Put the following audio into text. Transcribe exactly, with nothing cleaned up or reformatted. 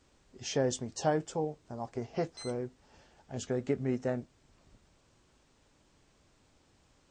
It shows me total, and I can hit through, and it's going to give me then